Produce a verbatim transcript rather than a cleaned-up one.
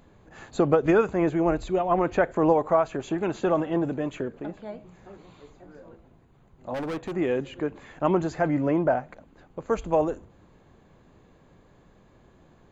So, but the other thing is we want to, I want to check for lower cross here. So you're going to sit on the end of the bench here, please. Okay. All the way to the edge. Good. And I'm going to just have you lean back. But first of all,